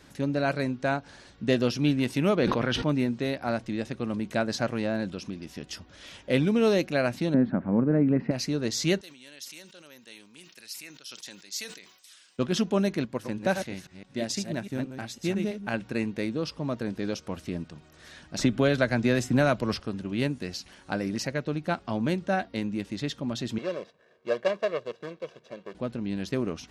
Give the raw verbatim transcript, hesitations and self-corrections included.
de la renta de dos mil diecinueve, correspondiente a la actividad económica desarrollada en el dos mil dieciocho. El número de declaraciones a favor de la Iglesia ha sido de siete millones ciento noventa y un mil trescientos ochenta y siete, lo que supone que el porcentaje de asignación asciende al treinta y dos coma treinta y dos por ciento. Así pues, la cantidad destinada por los contribuyentes a la Iglesia Católica aumenta en dieciséis coma seis millones y alcanza los doscientos ochenta y cuatro millones de euros.